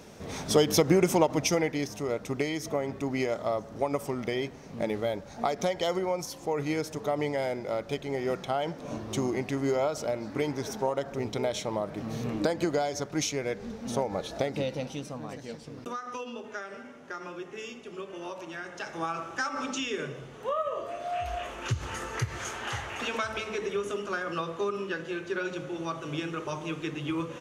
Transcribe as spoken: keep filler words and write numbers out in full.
So it's a beautiful opportunity. To, uh, today is going to be a, a wonderful day and event. I thank everyone for here to coming and uh, taking uh, your time to interview us and bring this product to international market. Mm-hmm. Thank you guys, appreciate it so much. Thank okay, you. Thank you so much. Thank you.